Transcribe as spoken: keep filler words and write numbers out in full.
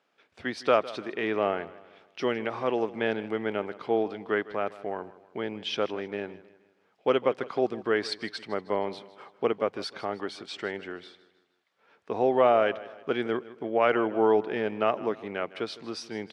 Three stops to the A-line, joining a huddle of men and women on the cold and gray platform, wind shuttling in. What about the cold embrace speaks to my bones? What about this congress of strangers? The whole ride, letting the, the wider world in, not looking up, just listening